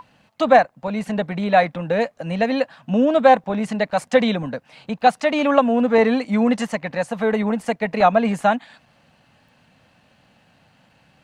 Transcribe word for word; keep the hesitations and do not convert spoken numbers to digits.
പത്ത് പേർ പോലീസിന്റെ പിടിയിലായിട്ടുണ്ട്. നിലവിൽ മൂന്ന് പേർ പോലീസിന്റെ കസ്റ്റഡിയിലുമുണ്ട്. ഈ കസ്റ്റഡിയിലുള്ള മൂന്ന് പേരിൽ യൂണിറ്റ് സെക്രട്ടറി എസ് എഫ് ഐയുടെ യൂണിറ്റ് സെക്രട്ടറി അമൽ ഹിസാൻ,